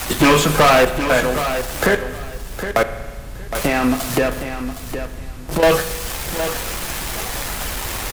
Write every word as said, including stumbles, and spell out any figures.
It's no surprise, no surprise. Am deaf, am deaf. Book, book.